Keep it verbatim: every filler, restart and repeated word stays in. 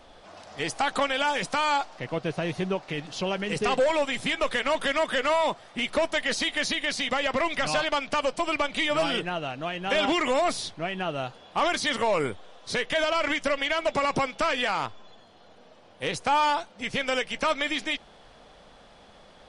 Está con el A, está... Que Cote está diciendo que solamente... Está Bolo diciendo que no, que no, que no. Y Cote que sí, que sí, que sí. Vaya bronca, no. Se ha levantado todo el banquillo no del... No hay nada, no hay nada. Del Burgos. No hay nada. A ver si es gol. Se queda el árbitro mirando para la pantalla. Está diciéndole, quitadme Disney.